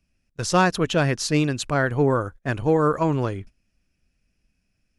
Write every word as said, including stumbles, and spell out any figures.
The sights which I had seen inspired horror, and horror only.